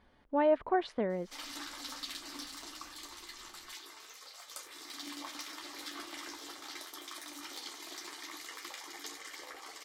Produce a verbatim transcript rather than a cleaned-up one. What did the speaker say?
Why, of course there is.